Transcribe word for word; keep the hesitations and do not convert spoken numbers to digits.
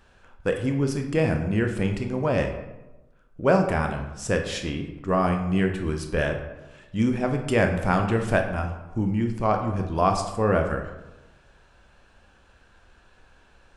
that he was again near fainting away. "Well, Ganem," said she, drawing near to his bed, "you have again found your Fetnah, whom you thought you had lost forever."